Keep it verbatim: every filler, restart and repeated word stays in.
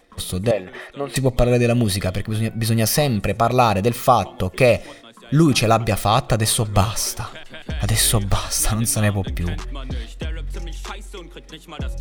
Del, non si può parlare della musica perché bisogna, bisogna sempre parlare del fatto che lui ce l'abbia fatta, adesso basta, adesso basta, non se ne può più.